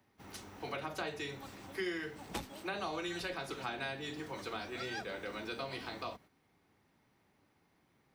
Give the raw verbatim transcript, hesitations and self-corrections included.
ผมประทับใจจริงคือแน่นอนวันนี้ไม่ใช่ครั้งสุดท้ายแน่ที่ที่ผมจะมาที่นี่เดี๋ยวเดี๋ยวมันจะต้องมีครั้งต่อ